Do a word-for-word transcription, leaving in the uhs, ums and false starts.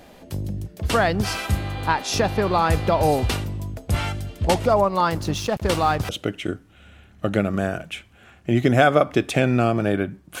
friends at sheffield live dot org, or go online to Sheffield Live. This picture are going to match. And you can have up to ten nominated